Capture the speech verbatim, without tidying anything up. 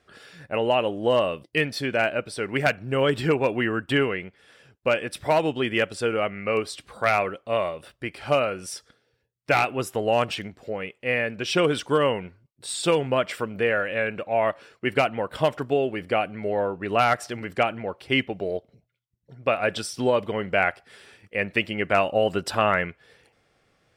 and a lot of love into that episode. We had no idea what we were doing, but it's probably the episode I'm most proud of because that was the launching point, and the show has grown so much from there, and our we've gotten more comfortable, we've gotten more relaxed, and we've gotten more capable. But I just love going back and thinking about all the time.